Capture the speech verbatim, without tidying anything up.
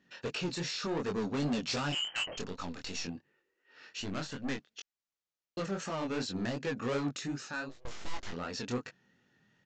The kids are sure they will win the giant vegetable competition. She must admit, of her father's Mega Grow two thousand fertilizer took